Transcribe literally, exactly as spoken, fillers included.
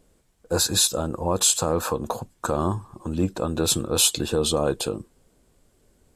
Es ist ein Ortsteil von Krupka und liegt an dessen östlicher Seite.